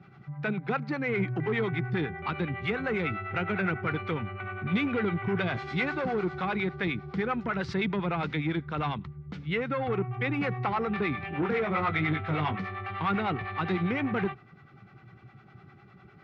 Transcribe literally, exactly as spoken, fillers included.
தன் கர்ஜனையை உபயோகித்து அதன் எல்லையை பிரகடனப்படுத்தும். நீங்களும் கூட ஏதோ ஒரு காரியத்தை திறம்பட செய்பவராக இருக்கலாம், ஏதோ ஒரு பெரிய தாளந்தை உடையவராக இருக்கலாம். ஆனால் அதை மேம்படுத்த